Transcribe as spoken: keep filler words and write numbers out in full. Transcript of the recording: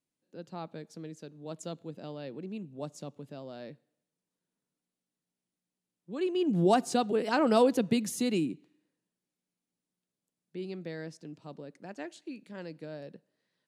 a topic. Somebody said, what's up with L A? What do you mean, what's up with L A? What do you mean, what's up with... I don't know. It's a big city. Being embarrassed in public. That's actually kind of good.